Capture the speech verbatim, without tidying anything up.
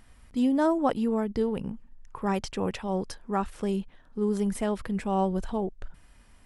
"Do you know what you are doing?" cried George Holt, roughly, losing self-control with hope.